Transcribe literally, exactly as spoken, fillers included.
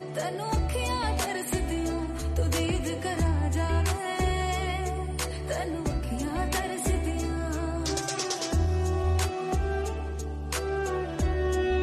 तेनू अखियां तरसदियां तू दीद करा जावे तेनू अखियां तरसदियां